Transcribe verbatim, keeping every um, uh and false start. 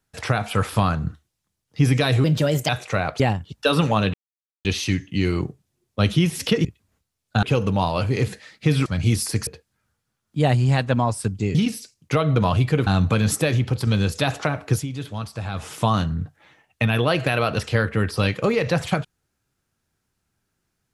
traps are fun. He's a guy who, who enjoys death traps. Yeah. He doesn't want to just shoot you. Like he's he, uh, killed them all. If, if his man, he's succeeded. Yeah, he had them all subdued. He's drugged them all. He could have, um, but instead he puts them in this death trap because he just wants to have fun. And I like that about this character. It's like, oh yeah, death traps